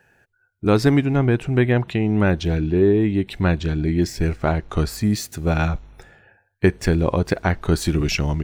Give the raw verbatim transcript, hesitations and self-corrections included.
لازم میدونم بهتون بگم که این مجله یک مجله صرف عکاسی است و اطلاعات عکاسی رو به شما